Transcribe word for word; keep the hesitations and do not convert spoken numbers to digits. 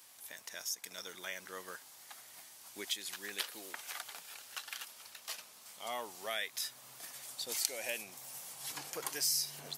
Fantastic. Another Land Rover, which is really cool. Alright, so let's go ahead and put this